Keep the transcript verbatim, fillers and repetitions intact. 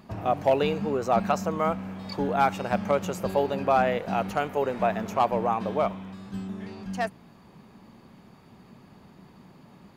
Uh, Pauline, who is our customer, who actually had purchased the folding bike, uh, turn folding bike, and travel around the world.